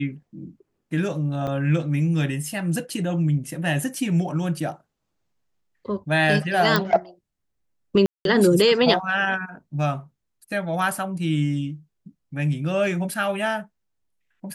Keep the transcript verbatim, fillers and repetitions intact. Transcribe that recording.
Thì cái lượng ờ, lượng đến người đến xem rất chi đông, mình sẽ về rất chi muộn luôn chị ạ. Ok, Về thế thế là là hôm mình mình là cũng chỉ nửa xem đêm ấy nhỉ? pháo hoa. Vâng, xem pháo hoa xong thì về nghỉ ngơi hôm sau nhá. Hôm